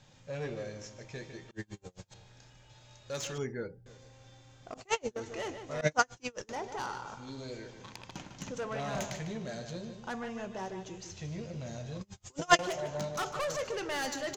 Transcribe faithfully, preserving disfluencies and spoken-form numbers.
Anyways, I can't get greedy though. That's really good. Okay, that's good. I'll right. talk to you later. See you later. Because I'm running uh, out of... Can you imagine? I'm running out of battery juice. Can you imagine? No, I can't. Of course I can imagine. I